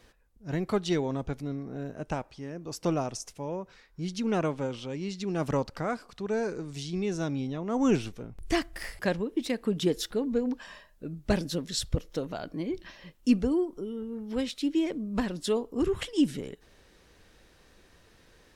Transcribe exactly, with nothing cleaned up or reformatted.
rękodzieło na pewnym etapie, bo stolarstwo, jeździł na rowerze, jeździł na wrotkach, które w zimie zamieniał na łyżwy. Tak, Karłowicz jako dziecko był bardzo wysportowany i był właściwie bardzo ruchliwy.